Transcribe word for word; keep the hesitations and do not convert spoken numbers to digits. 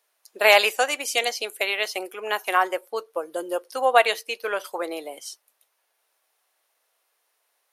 Realizó divisiones inferiores en Club Nacional de Fútbol, donde obtuvo varios títulos juveniles.